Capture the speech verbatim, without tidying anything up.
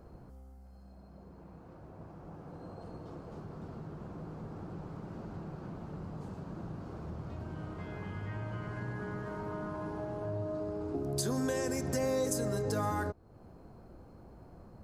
Too many days in the dark.